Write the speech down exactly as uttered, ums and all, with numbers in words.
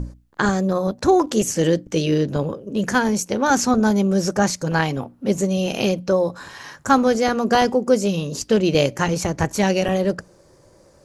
あの、登記するっていうのに関してはそんなに難しくないの。別に、えっと、カンボジアも外国人一人で会社立ち上げられる